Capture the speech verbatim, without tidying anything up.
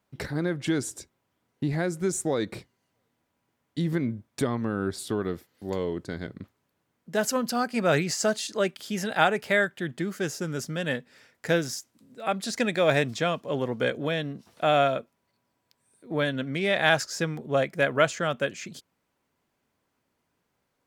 kind of just, he has this like even dumber sort of flow to him. That's what I'm talking about. He's such like, he's an out of character doofus in this minute. Cause I'm just going to go ahead and jump a little bit. When, uh, when Mia asks him like that restaurant that she,